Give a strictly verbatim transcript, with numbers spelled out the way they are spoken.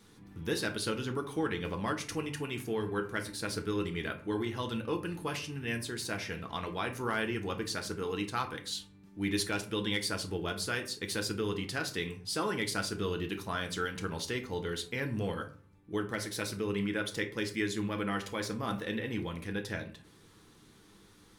This episode is a recording of a March twenty twenty-four WordPress Accessibility Meetup, where we held an open question and answer session on a wide variety of web accessibility topics. We discussed building accessible websites, accessibility testing, selling accessibility to clients or internal stakeholders, and more. WordPress Accessibility Meetups take place via Zoom webinars twice a month, and anyone can attend.